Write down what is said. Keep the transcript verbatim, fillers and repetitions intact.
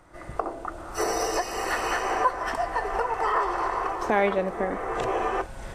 Sorry, Jennifer.